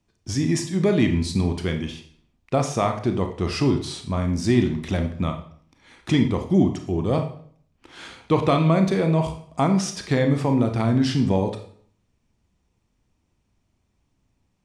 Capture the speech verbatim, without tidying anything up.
Sie ist überlebensnotwendig. Das sagte Doktor Schulz, mein Seelenklempner. Klingt doch gut, oder? Doch dann meinte er noch, Angst käme vom lateinischen Wort